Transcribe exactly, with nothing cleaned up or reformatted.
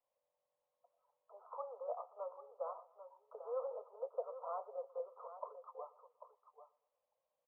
Die Funde aus Neuwied gehören in die mittlere Phase der Zelltodkultur.